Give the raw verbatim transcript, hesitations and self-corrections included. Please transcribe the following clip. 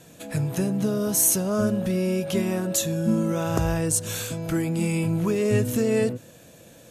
And then the sun began to rise, bringing with it